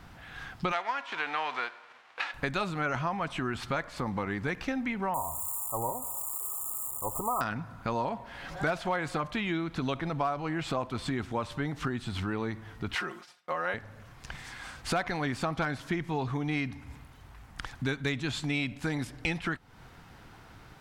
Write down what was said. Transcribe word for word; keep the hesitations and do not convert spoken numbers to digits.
But I want you to know that it doesn't matter how much you respect somebody, they can be wrong. Hello? Oh, come on. Hello? That's why it's up to you to look in the Bible yourself to see if what's being preached is really the truth. All right? Secondly, sometimes people who need, they just need things intricate.